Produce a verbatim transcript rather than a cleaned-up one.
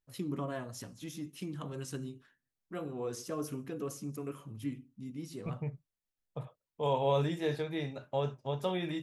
听不到那样，想继续听他们的声音，让我消除更多心中的恐惧，你理解吗？我我理解兄弟，那我我终于理